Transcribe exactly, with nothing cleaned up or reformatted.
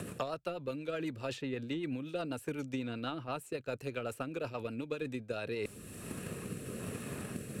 ಆತ ಬಂಗಾಳಿ ಭಾಷೆಯಲ್ಲಿ ಮುಲ್ಲಾ ನಸಿರುದ್ದೀನನ ಹಾಸ್ಯ ಕಥೆಗಳ ಸಂಗ್ರಹವನ್ನು ಬರೆದಿದ್ದಾರೆ.